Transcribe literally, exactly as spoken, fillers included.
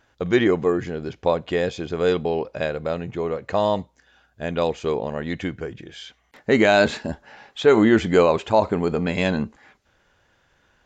A video version of this podcast is available at abounding joy dot com and also on our YouTube pages. Hey guys, several years ago I was talking with a man, and